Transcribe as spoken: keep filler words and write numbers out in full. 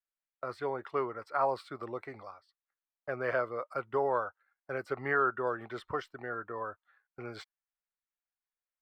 That's the only clue, and it's Alice Through the Looking Glass. And they have a, a door, and it's a mirror door, and you just push the mirror door, and then just